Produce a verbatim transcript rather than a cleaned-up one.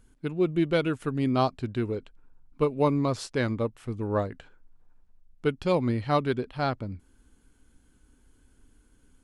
It would be better for me not to do it, but one must stand up for the right. But tell me, how did it happen?